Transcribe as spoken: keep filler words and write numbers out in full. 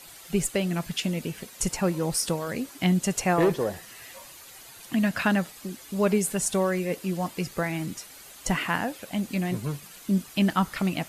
this being an opportunity for, to tell your story and to tell, Hugely. you know, kind of what is the story that you want this brand to have. And, you know, mm-hmm. in, in upcoming ep-